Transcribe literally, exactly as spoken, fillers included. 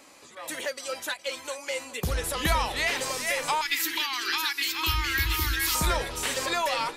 Too heavy on track, ain't no mending. Yo, yes, artist Mara, artist Mara. Slow, slower.